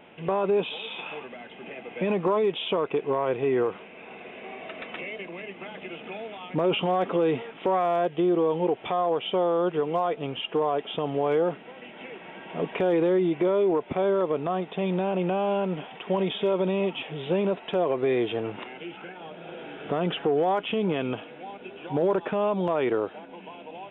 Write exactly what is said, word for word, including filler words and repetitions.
by this integrated circuit right here. Most likely fried due to a little power surge or lightning strike somewhere. Okay, there you go. Repair of a nineteen ninety-nine twenty-seven inch Zenith television. Thanks for watching, and more to come later.